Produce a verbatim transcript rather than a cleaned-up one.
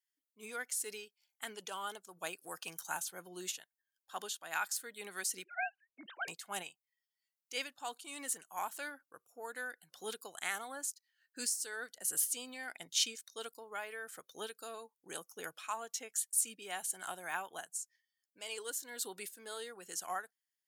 New York City and the Dawn of the White Working Class Revolution, published by Oxford University twenty twenty. David Paul Kuhn is an author, reporter, and political analyst who served as a senior and chief political writer for Politico, Real Clear Politics, C B S, and other outlets. Many listeners will be familiar with his articles